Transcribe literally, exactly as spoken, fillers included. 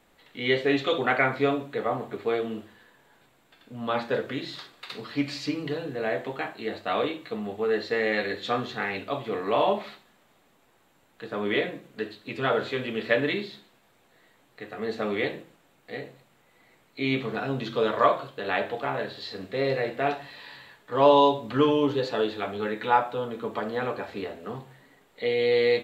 Y este disco con una canción que, vamos, que fue un, un masterpiece, un hit single de la época y hasta hoy, como puede ser Sunshine of Your Love, que está muy bien. De hecho, hizo una versión Jimi Hendrix, que también está muy bien, ¿eh? Y pues nada, un disco de rock de la época, de la sesentera y tal. Rock, blues, ya sabéis, el amigo Eric Clapton y compañía lo que hacían, ¿no? Eh,